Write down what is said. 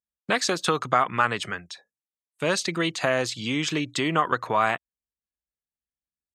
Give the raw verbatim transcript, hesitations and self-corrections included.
Next, let's talk about management. First-degree tears usually do not require